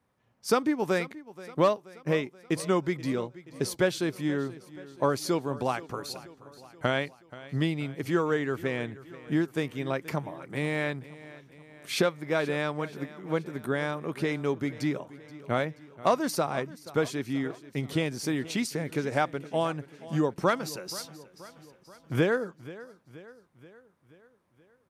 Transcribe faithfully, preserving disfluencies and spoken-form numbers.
Some people think, well, hey, it's no big deal, especially if you are a silver and black person, all right? Meaning, if you're a Raider fan, you're thinking like, come on, man, shoved the guy down, went to the, went to the ground, okay, no big deal, all right? Other side, especially if you're in Kansas City or Chiefs fan, because it happened on your premises, they're